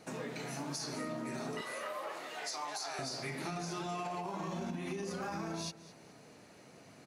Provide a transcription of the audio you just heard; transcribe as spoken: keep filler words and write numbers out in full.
Song says, because the Lord is my shepherd.